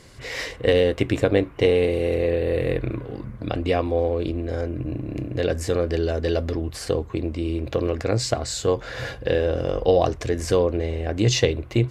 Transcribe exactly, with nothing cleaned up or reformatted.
Eh, tipicamente eh, andiamo in, nella zona della, dell'Abruzzo, quindi intorno al Gran Sasso, eh, o altre zone adiacenti,